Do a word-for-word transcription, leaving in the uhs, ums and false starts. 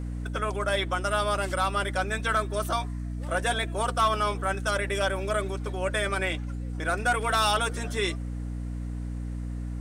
కూడా ఈ బండరామారం గ్రామానికి అందించడం కోసం ప్రజల్ని కోరుతా ఉన్నాం. ప్రణీతారెడ్డి గారి ఉంగరం గుర్తుకు ఓటేయమని మీరందరూ కూడా ఆలోచించి